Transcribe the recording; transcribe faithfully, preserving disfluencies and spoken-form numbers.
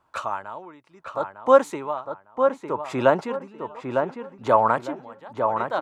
खाणावळीतली तत्पर सेवा तत्पर तपशिलांचेर तपशिलांचेर जेवणाची जेवणाची